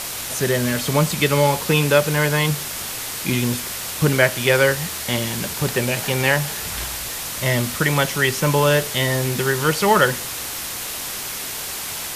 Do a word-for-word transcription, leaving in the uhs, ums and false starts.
sit in there. So once you get them all cleaned up and everything, you can just put them back together and put them back in there and pretty much reassemble it in the reverse order.